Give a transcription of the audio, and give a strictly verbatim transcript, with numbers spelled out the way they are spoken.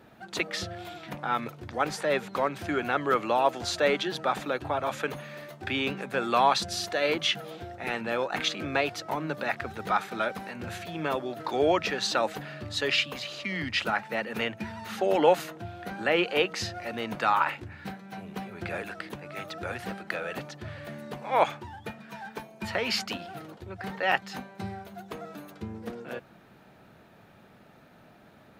ticks. Um, once they've gone through a number of larval stages, buffalo quite often being the last stage, and they will actually mate on the back of the buffalo, and the female will gorge herself so she's huge like that, and then fall off, lay eggs, and then die. And here we go, look, they're going to both have a go at it. Oh, tasty, look at that.